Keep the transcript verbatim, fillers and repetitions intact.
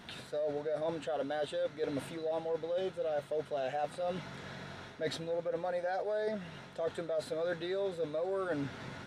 So we'll go home and try to match up, get him a few lawnmower blades that I hopefully I have some. Make some little bit of money that way. Talk to him about some other deals, a mower, and